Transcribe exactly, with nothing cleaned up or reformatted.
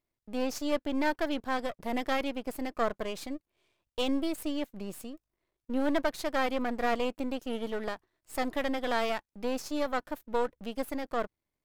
ദേശീയ പിന്നാക്ക വിഭാഗ ധനകാര്യ വികസന corporation N B C F D C, ന്യൂനപക്ഷകാര്യ മന്ത്രാലയത്തിന്റെ കീഴിലുള്ള സംഘടനകളായ ദേശീയ വഖഫ് ബോർഡ് വികസന കോർപ്പറേഷൻ